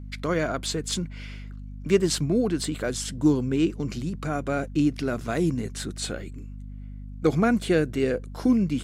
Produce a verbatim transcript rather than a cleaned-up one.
Steuer absetzen, wird es Mode, sich als Gourmet und Liebhaber edler Weine zu zeigen. Doch mancher, der kundig